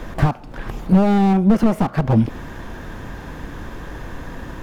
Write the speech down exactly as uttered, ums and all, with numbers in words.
ครับเบอร์โทรศัพท์ครับผม